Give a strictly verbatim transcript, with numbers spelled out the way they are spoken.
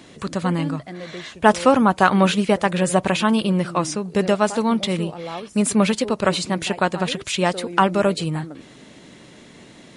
deputowanego. Platforma ta umożliwia także zapraszanie innych osób, by do Was dołączyli, więc możecie poprosić na przykład Waszych przyjaciół albo rodzinę.